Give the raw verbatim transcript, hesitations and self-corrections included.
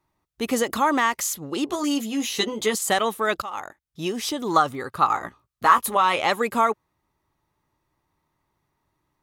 Because at CarMax, we believe you shouldn't just settle for a car. You should love your car. That's why every car...